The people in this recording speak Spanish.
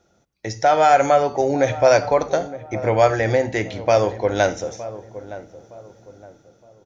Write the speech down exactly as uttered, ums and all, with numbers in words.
Estaba armado con una espada corta y probablemente equipados con lanzas.